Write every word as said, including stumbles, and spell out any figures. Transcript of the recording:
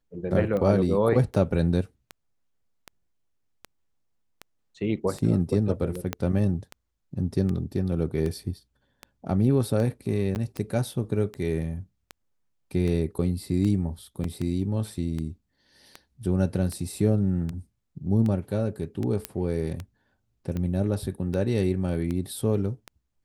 ¿Entendés Tal lo- a cual, lo que y voy? cuesta aprender. Sí, Sí, cuesta, cuesta entiendo aprender. perfectamente. Entiendo, entiendo lo que decís. A mí vos sabés que en este caso creo que, que coincidimos, coincidimos y yo una transición muy marcada que tuve fue terminar la secundaria e irme a vivir solo.